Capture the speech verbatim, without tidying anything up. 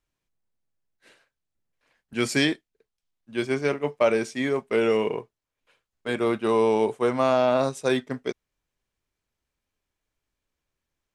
Yo sí, yo sí hacía algo parecido, pero, pero yo fue más ahí que empecé